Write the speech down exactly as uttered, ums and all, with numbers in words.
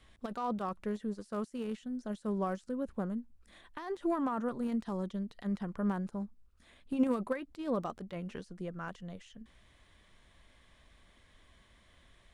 like all doctors whose associations are so largely with women, and who are moderately intelligent and temperamental. He knew a great deal about the dangers of the imagination.